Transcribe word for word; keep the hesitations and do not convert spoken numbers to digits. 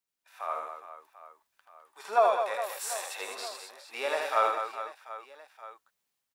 With lower depth settings, the L F O